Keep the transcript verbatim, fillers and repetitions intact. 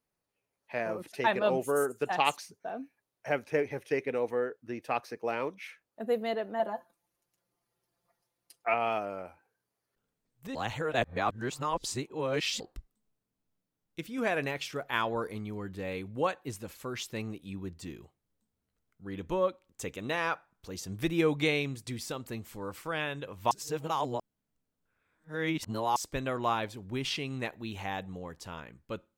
have oh, taken I'm over the toxic have ta- have taken over the Toxic Lounge. And they've made it meta. Uh, I heard that if you had an extra hour in your day, what is the first thing that you would do? Read a book, take a nap, play some video games, do something for a friend. Spend our lives wishing that we had more time. But